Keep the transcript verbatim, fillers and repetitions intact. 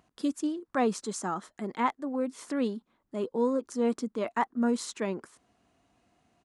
Kitty braced herself, and at the word three, they all exerted their utmost strength.